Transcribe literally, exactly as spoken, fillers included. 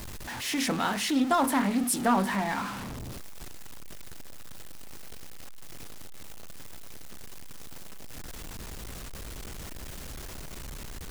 是什么？是一道菜还是几道菜啊？